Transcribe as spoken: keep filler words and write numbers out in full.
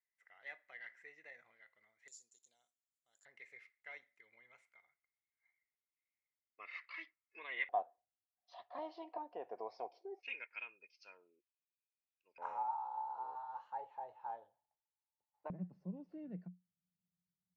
ですか？やっぱ学生時代の方がこの精神的な、まあ、関係性深いって思いますか？まあ深いもないやっぱ社会人関係ってどうしても金銭が絡んできちゃうので、ああはいはいはい。だからやっぱそのせいでか